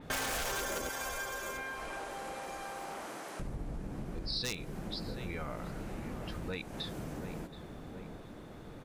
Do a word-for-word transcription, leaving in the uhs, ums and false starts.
It seems that we are too late.